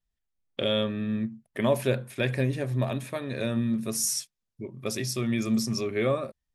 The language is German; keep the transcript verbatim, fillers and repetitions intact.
Ähm, genau, vielleicht, vielleicht kann ich einfach mal anfangen, ähm, was, was ich so irgendwie so ein bisschen so höre.